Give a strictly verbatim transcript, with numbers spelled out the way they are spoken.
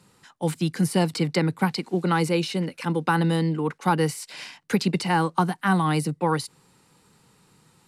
of the Conservative Democratic Organisation that Campbell Bannerman, Lord Cruddas, Priti Patel, other allies of Boris